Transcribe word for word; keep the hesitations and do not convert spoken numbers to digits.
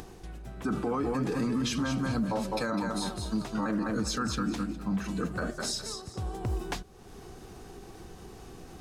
The boy and the Englishman have both camels, and climbing uncertainly onto their backs.